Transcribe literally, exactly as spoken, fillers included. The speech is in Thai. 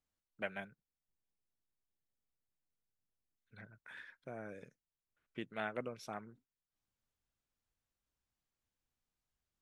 แบบนั้นนะใช่ผิดมาก็โดนซ้